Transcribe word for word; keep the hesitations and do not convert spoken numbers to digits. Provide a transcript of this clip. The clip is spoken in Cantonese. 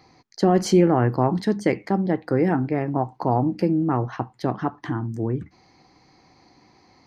再次來港出席今日舉行嘅鄂港經貿合作洽談會